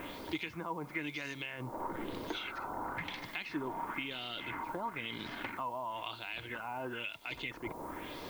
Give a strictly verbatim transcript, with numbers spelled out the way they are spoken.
because no one's gonna get it, man. Actually, the the, uh, the trail game. Oh, oh, okay. I, I, I can't speak.